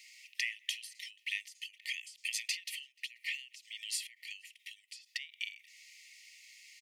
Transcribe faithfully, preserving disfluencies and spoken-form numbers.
Der TuS Koblenz Podcast, präsentiert von plakat Bindestrich verkauft Punkt de.